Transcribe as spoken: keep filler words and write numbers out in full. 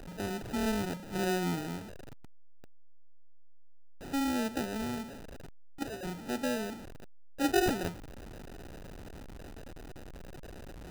วันที่หนึ่ง